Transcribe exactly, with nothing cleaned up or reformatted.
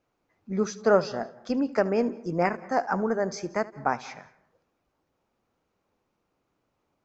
Llustrosa, químicament inerte amb una densitat baixa.